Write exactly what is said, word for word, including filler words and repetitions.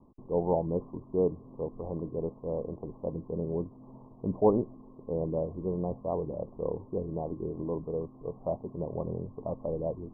the overall mix was good. So for him to get us uh, into the seventh inning was important, and uh, he did a nice job with that. So yeah, he navigated a little bit of, of traffic in that one inning. But outside of that, he was